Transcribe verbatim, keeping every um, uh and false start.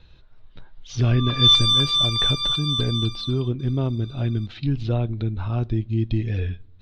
Seine S M S an Katrin beendet Sören immer mit einem vielsagenden H D G D L.